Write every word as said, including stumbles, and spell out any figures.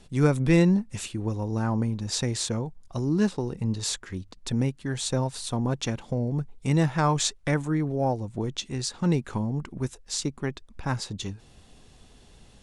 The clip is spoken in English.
You have been, if you will allow me to say so, a little indiscreet to make yourself so much at home in a house every wall of which is honeycombed with secret passages.